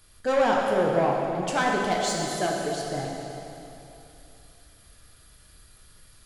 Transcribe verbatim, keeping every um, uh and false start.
Go out for a walk and try to catch some self-respect.